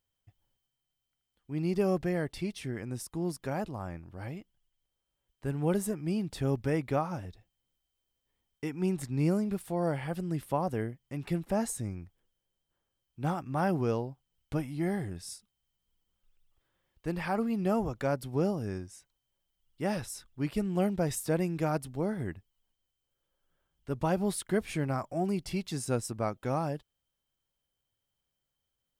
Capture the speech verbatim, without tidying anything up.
We need to obey our teacher in the school's guideline, right? Then what does it mean to obey God? It means kneeling before our Heavenly Father and confessing, not my will, but yours. Then how do we know what God's will is? Yes, we can learn by studying God's Word. The Bible scripture not only teaches us about God,